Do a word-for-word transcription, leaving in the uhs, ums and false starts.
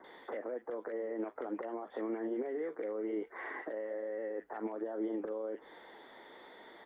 el reto que nos planteamos hace un año y medio, que hoy eh, estamos ya viendo el